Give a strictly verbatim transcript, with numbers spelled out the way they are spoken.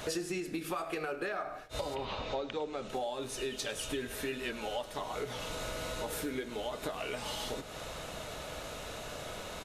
She's be fucking out there. Oh, although my balls itch, I still feel immortal. I feel immortal.